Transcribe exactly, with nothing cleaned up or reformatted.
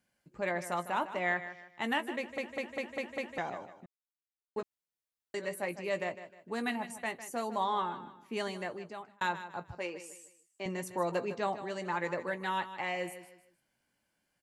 put ourselves out there. And that's a big, big, big, big, big, big though. This idea that women have spent so long feeling that we don't have a place in this world, that we don't really matter, that we're not as